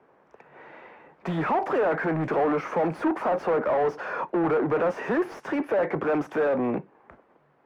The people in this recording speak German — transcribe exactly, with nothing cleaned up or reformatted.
Die Haupträder können hydraulisch vom Zugfahrzeug aus oder über das Hilfstriebwerk gebremst werden.